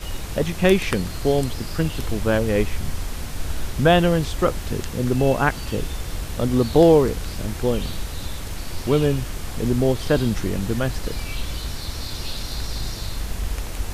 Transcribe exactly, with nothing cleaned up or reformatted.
Education forms the principal variation. Men are instructed in the more active and laborious employments, women in the more sedentary and domestic.